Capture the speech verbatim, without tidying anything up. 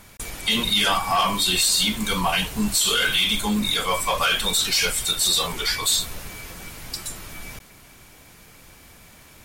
In ihr haben sich sieben Gemeinden zur Erledigung ihrer Verwaltungsgeschäfte zusammengeschlossen.